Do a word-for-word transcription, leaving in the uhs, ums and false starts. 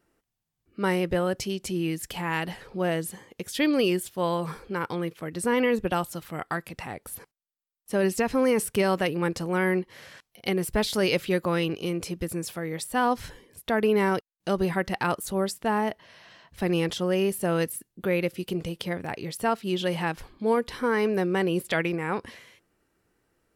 My ability to use C A D was extremely useful, not only for designers, but also for architects. So it is definitely a skill that you want to learn, and especially if you're going into business for yourself, starting out, it'll be hard to outsource that financially. So it's great if you can take care of that yourself. You usually have more time than money starting out.